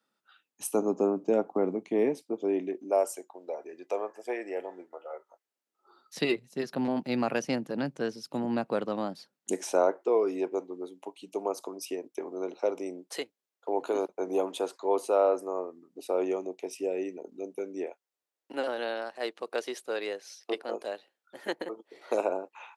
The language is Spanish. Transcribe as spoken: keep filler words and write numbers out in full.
Está totalmente de acuerdo que es preferible la secundaria. Yo también preferiría lo mismo, la verdad. Sí, sí, es como y más reciente, ¿no? Entonces es como me acuerdo más. Exacto, y de pronto uno es un poquito más consciente. Uno en el jardín Sí. como que no entendía muchas cosas, no, no sabía uno qué hacía ahí, no, no entendía. No, no, no, hay pocas historias que Total. contar.